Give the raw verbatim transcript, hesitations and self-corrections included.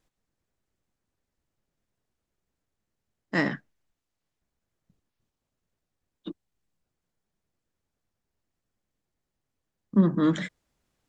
É. Uhum.